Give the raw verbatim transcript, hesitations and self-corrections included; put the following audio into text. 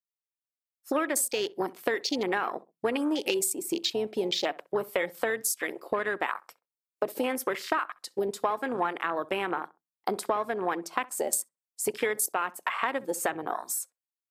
Florida State went thirteen and oh, winning the A C C championship with their third-string quarterback. But fans were shocked when twelve and one Alabama and twelve and one Texas secured spots ahead of the Seminoles.